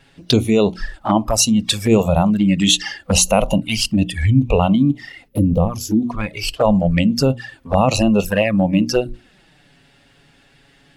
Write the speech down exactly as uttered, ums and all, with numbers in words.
Te veel aanpassingen, te veel veranderingen. Dus we starten echt met hun planning en daar zoeken wij echt wel momenten. Waar zijn er vrije momenten?